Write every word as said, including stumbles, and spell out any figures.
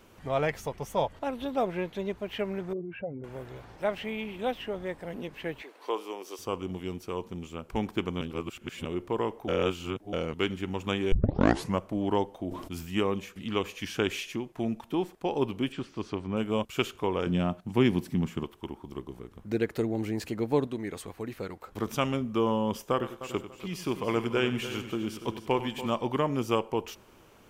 No ale jak co, to co? Bardzo dobrze, to niepotrzebny był ruszony w ogóle. Zawsze iść dla człowieka, nie przeciw. Wchodzą zasady mówiące o tym, że punkty będą śmiały po roku, że będzie można je na pół roku zdjąć w ilości sześciu punktów po odbyciu stosownego przeszkolenia w Wojewódzkim Ośrodku Ruchu Drogowego. Dyrektor Łomżyńskiego WORD-u Mirosław Oliferuk. Wracamy do starych przepisów, ale wydaje mi się, że to jest odpowiedź na ogromny zapotrzebowanie